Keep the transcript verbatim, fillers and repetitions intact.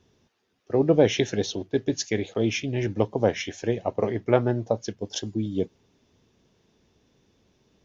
Proudové šifry jsou typicky rychlejší než blokové šifry a pro implementaci potřebují jednotný kód.